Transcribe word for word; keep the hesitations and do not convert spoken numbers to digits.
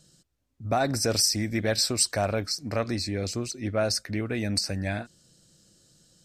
Va exercir diversos càrrecs religiosos i va escriure i ensenyar.